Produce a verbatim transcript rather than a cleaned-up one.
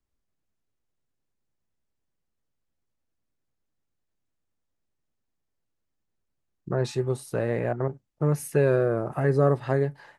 ماشي، بص يعني انا أنا بس آه، عايز اعرف حاجة.